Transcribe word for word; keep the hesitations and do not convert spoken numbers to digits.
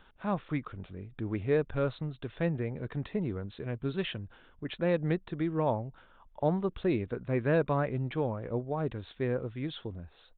How frequently do we hear persons defending a continuance in a position which they admit to be wrong, on the plea that they thereby enjoy a wider sphere of usefulness?